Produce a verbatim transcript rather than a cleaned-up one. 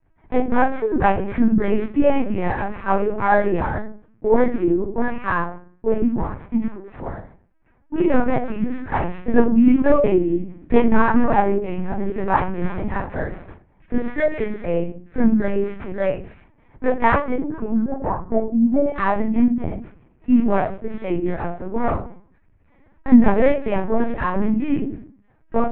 Another conveys the idea of how you already are, or do, or have, what you want and hope for. We know that Jesus Christ, though we know baby, did not know everything of his divine mission at first. The scriptures say, from grace to grace. But that didn't mean the fact that even as an infant, he was the Savior of the world. Another example is Adam and Eve.